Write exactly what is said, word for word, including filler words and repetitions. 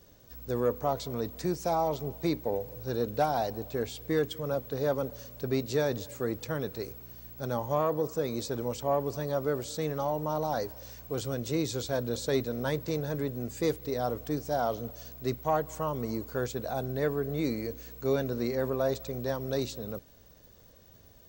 There were approximately two thousand people that had died, that their spirits went up to heaven to be judged for eternity. And a horrible thing, he said, the most horrible thing I've ever seen in all my life was when Jesus had to say to nineteen fifty out of two thousand, "Depart from me, you cursed, I never knew you. Go into the everlasting damnation."